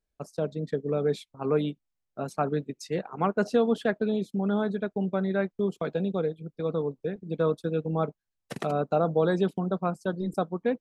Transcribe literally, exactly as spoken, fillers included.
Fast charging, সেগুলো বেশ ভালোই সার্ভিস দিচ্ছে। আমার কাছে অবশ্য একটা জিনিস মনে হয় যেটা কোম্পানিরা একটু শয়তানি করে, সত্যি কথা বলতে, যেটা হচ্ছে যে তোমার আহ, তারা বলে যে ফোনটা ফাস্ট চার্জিং সাপোর্টেড,